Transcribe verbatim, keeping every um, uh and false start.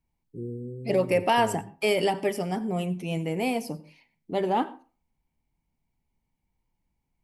Pero ¿qué Mm, ok. pasa? Eh, las personas no entienden eso, ¿verdad?